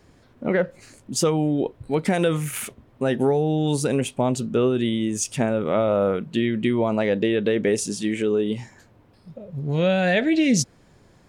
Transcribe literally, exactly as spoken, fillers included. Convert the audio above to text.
Okay. So what kind of like roles and responsibilities kind of uh, do you do on like a day-to-day basis usually? Well, every day's